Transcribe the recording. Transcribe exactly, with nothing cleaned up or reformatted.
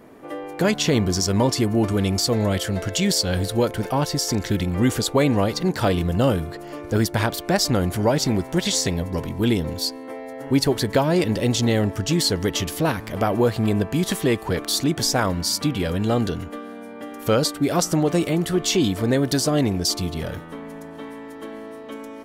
Guy Chambers is a multi-award-winning songwriter and producer who's worked with artists including Rufus Wainwright and Kylie Minogue, though he's perhaps best known for writing with British singer Robbie Williams. We talked to Guy and engineer and producer Richard Flack about working in the beautifully equipped Sleeper Sounds studio in London. First, we asked them what they aimed to achieve when they were designing the studio.